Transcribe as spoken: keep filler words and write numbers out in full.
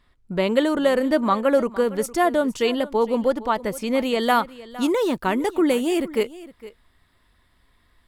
பெங்களூர்ல இருந்து மங்களூருக்கு விஸ்டாடோம் ட்ரெயின்ல போகும்போது பார்த்த சீனரி எல்லாம் இன்னும் என் கண்ணுக்குள்ளேயே இருக்கு.